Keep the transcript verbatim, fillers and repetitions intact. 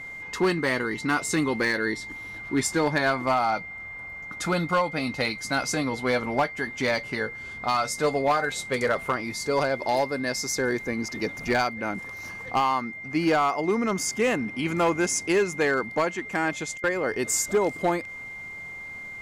twin batteries, not single batteries. We still have uh, twin propane tanks, not singles. We have an electric jack here. Uh, still the water spigot up front. You still have all the necessary things to get the job done. Um, the uh, aluminum skin, even though this is their budget-conscious trailer, it's still point